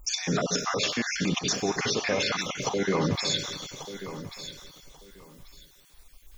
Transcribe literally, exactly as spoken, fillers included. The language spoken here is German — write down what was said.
Als Beispiel für die Despotische Herrschaft Napoleons.